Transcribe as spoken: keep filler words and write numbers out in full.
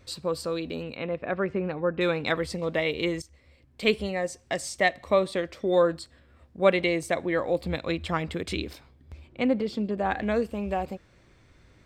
supposed to leading, and if everything that we're doing every single day is taking us a step closer towards what it is that we are ultimately trying to achieve. In addition to that, another thing that I think